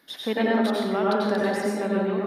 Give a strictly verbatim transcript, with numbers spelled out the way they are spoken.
Feren els pilots de terrestre interior